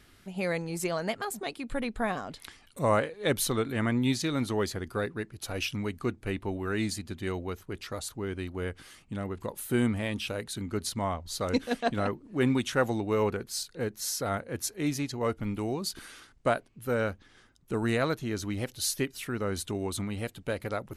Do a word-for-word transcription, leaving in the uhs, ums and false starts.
here in New Zealand. That must make you pretty proud. Oh, absolutely. I mean, New Zealand's always had a great reputation. We're good people. We're easy to deal with. We're trustworthy. We're, you know, we've got firm handshakes and good smiles. So, you know, when we travel the world, it's it's uh, it's easy to open doors, but the The reality is we have to step through those doors and we have to back it up with